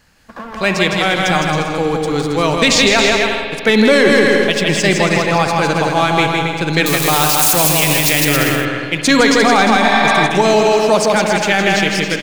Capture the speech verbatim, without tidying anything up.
Plenty of hometowns to look forward to as well. This year, it's been moved, as you can see by this nice weather behind me, to the middle of March from the end of January. In two weeks' time, it's the World Cross Country Championships.